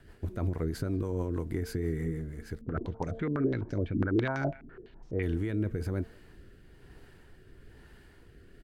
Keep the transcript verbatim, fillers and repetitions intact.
Estamos revisando lo que es eh, las corporaciones, estamos echando la mirada. El viernes precisamente